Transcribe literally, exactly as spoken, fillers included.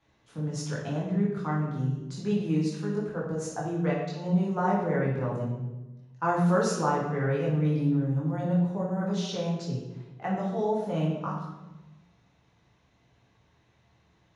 for Mister Andrew Carnegie to be used for the purpose of erecting a new library building. Our first library and reading room were in a corner of a shanty, and the whole thing occupied